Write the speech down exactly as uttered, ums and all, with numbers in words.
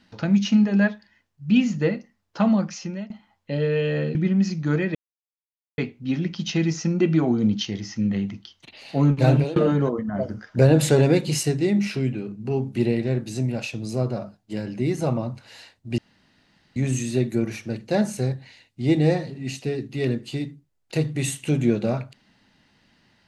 ortam içindeler. Biz de tam aksine e, birbirimizi görerek birlik içerisinde bir oyun içerisindeydik. Yani Oyunlarımızı benim, öyle oynardık. benim söylemek istediğim şuydu. Bu bireyler bizim yaşımıza da geldiği zaman yüz yüze görüşmektense yine işte diyelim ki tek bir stüdyoda